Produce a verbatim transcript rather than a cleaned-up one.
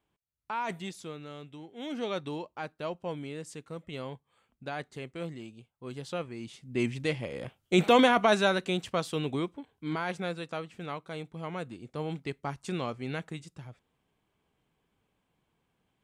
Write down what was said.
adicionando um jogador até o Palmeiras ser campeão da Champions League. Hoje é sua vez, David De Gea. Então, minha rapaziada, que a gente passou no grupo, mas nas oitavas de final caímos pro Real Madrid. Então vamos ter parte nove, inacreditável.